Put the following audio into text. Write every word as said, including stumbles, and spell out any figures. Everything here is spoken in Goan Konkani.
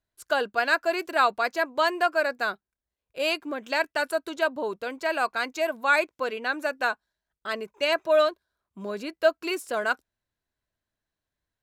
कल्पना करीत रावपाचें बंद कर आतां. एक म्हटल्यार ताचो तुज्या भोंवतणच्या लोकांचेर वायट परिणाम जाता आनी तें पळोवन म्हजी तकली सणकता.